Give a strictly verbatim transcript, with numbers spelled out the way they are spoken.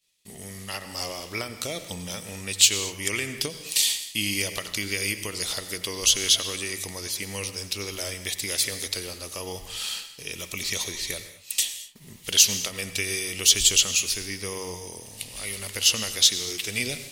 un arma blanca, una, un hecho violento, y a partir de ahí pues dejar que todo se desarrolle, como decimos, dentro de la investigación que está llevando a cabo eh, la Policía Judicial. Presuntamente los hechos han sucedido, hay una persona que ha sido detenida